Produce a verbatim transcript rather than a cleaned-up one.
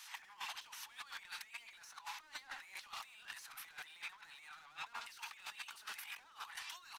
Serpiamo molto fuego y la leña y las acompaña. De hecho, Atil es anfitrión del líder de la banda y su fidedigno certificado con estudios